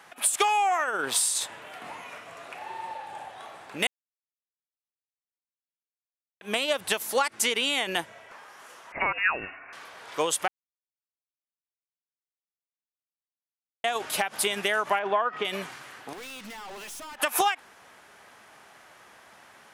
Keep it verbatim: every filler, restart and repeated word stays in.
scores! May have deflected in. Goes back. Out, kept in there by Larkin. Reed now with a shot deflect.